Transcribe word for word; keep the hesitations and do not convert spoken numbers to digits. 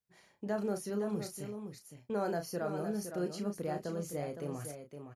давно свело мышцы, но она все равно настойчиво пряталась за этой маской.